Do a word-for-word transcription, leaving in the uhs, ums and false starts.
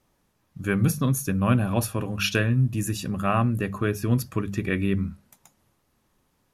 Wir müssen uns den neuen Herausforderungen stellen, die sich im Rahmen der Kohäsionspolitik ergeben.